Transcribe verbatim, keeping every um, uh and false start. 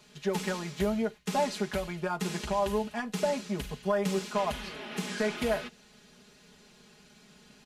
Joe Kelly Junior Thanks for coming down to the car room, and thank you for playing with cars. Take care.